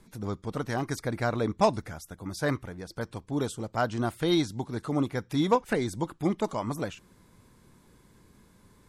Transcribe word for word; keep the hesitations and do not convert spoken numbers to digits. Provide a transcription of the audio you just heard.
dove potrete anche scaricarla in podcast. Come sempre vi aspetto pure sulla pagina Facebook del Comunicativo, facebook punto com slash